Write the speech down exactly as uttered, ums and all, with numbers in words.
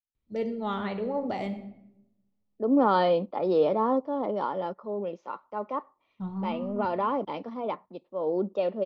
Bên ngoài, đúng hông bạn? Đúng rồi, tại vì ở đó có thể gọi là khu resort cao cấp. Bạn vào Ồ! đó thì bạn có thể đặt dịch vụ chèo thuyền